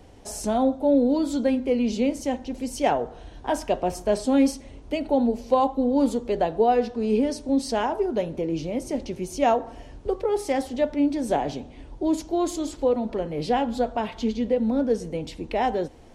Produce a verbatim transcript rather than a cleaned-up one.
Com o uso da inteligência artificial. As capacitações têm como foco o uso pedagógico e responsável da inteligência artificial no processo de aprendizagem. Os cursos foram planejados a partir de demandas identificadas